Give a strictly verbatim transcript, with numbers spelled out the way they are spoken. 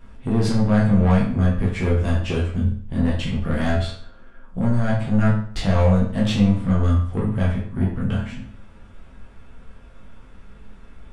It is in black and white, my picture of that judgment, an etching perhaps, only I cannot tell an etching from a photographic reproduction.